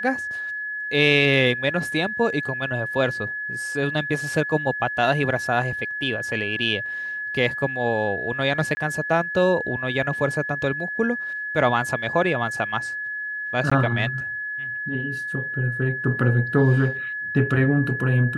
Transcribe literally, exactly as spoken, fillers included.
hagas eh, en menos tiempo y con menos esfuerzo. Es- Uno empieza a hacer como patadas y brazadas efectivas, se le diría. Que es como uno ya no se cansa tanto, uno ya no fuerza tanto el músculo, pero avanza mejor y avanza más, básicamente. Ah, Ujú. listo, perfecto, perfecto, Josué. Te pregunto, por ejemplo,